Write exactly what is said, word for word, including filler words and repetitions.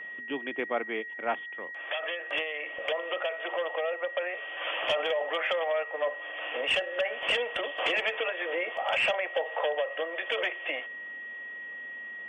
উদ্যোগ নিতে পারবে রাষ্ট্র। তাদের যে দণ্ড কার্যকর করার ব্যাপারে তাদের অগ্রসর হওয়ার কোনো নিষেধ নাই, কিন্তু এর ভিতরে যদি আসামি পক্ষ বা দণ্ডিত ব্যক্তি